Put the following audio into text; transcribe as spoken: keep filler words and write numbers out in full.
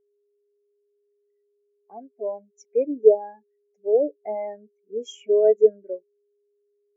Антон, теперь я, твой Энд, еще один друг.